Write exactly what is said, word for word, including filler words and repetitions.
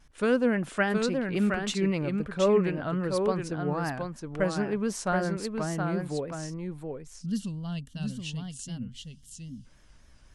Further and frantic Further and importuning frantic of the cold and unresponsive and wire unresponsive presently was silenced, presently was by, silenced a by a new voice. Little like that of Sheikh Sin.